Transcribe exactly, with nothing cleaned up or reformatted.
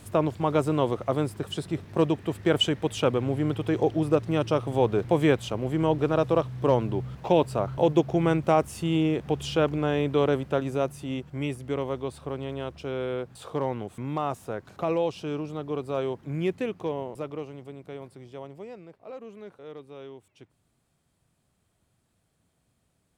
stanów magazynowych, a więc tych wszystkich produktów pierwszej potrzeby. Mówimy tutaj o uzdatniaczach wody, powietrza, mówimy o generatorach prądu, kocach, o dokumentacji potrzebnej do rewitalizacji miejsc zbiorowego schronienia czy schronów, masek, kaloszy różnego rodzaju, nie tylko zagrożeń wynikających z działań wojennych, ale różnych rodzajów czy